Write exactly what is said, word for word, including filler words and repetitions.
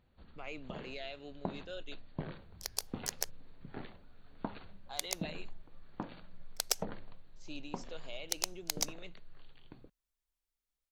भाई बढ़िया है वो मूवी तो। अरे भाई सीरीज तो है लेकिन जो मूवी में